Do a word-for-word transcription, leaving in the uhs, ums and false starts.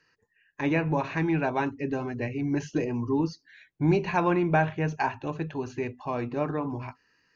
اگر با همین روند ادامه دهیم مثل امروز، می توانیم برخی از اهداف توسعه پایدار را محقق